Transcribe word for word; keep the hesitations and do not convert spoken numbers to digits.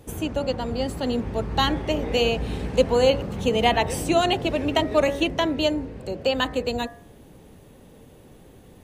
que también son importantes de, de poder generar acciones que permitan corregir también temas que tengan